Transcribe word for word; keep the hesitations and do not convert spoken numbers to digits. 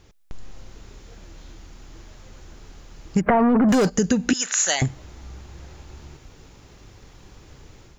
Это анекдот, ты тупица.